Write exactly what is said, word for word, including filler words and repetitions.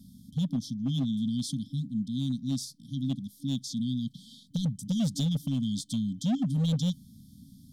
people should really, you know, sort of hunt them down, at least have a look at the flicks, you know, like, that, those dinner photos, dude, do you, I mean, do you,